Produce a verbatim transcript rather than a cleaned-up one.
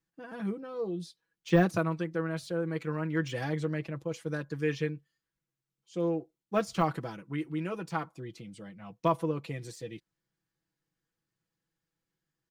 Eh, who knows? Jets, I don't think they're necessarily making a run. Your Jags are making a push for that division. So let's talk about it. We we know the top three teams right now: Buffalo, Kansas City.